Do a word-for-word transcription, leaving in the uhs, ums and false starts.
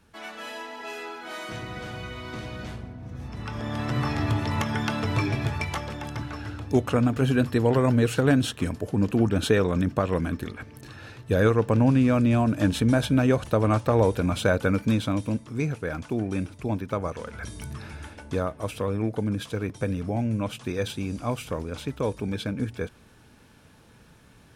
Ukrainan presidentti Volodymyr Zelenski on puhunut Uuden-Seelannin parlamentille. Ja Euroopan unioni on ensimmäisenä johtavana taloutena säätänyt niin sanotun vihreän tullin tuontitavaroille. Ja Australian ulkoministeri Penny Wong nosti esiin Australian sitoutumisen yhteis-